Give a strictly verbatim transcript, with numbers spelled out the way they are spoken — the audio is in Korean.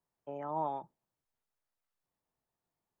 예요.